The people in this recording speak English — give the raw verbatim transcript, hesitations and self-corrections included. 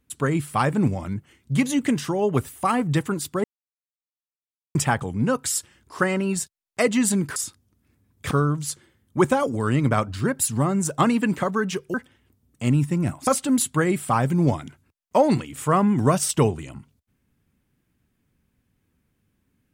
Spray five in one gives you control with five different sprays. Tackle nooks, crannies, edges, and curves without worrying about drips, runs, uneven coverage, or anything else. Custom Spray five in one. Only from Rust-Oleum.